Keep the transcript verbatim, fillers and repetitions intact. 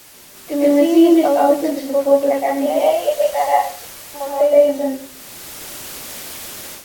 The museum is open to the public every day.